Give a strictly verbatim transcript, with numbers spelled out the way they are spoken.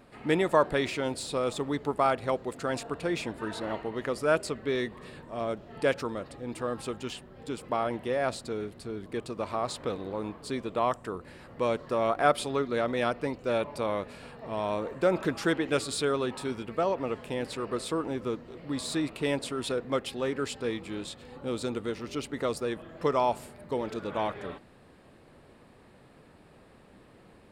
Many of our patients, uh, so we provide help with transportation, for example, because that's a big uh, detriment in terms of just, just buying gas to, to get to the hospital and see the doctor. But uh, absolutely, I mean, I think that uh, uh, it doesn't contribute necessarily to the development of cancer, but certainly the, we see cancers at much later stages in those individuals just because they've put off going to the doctor.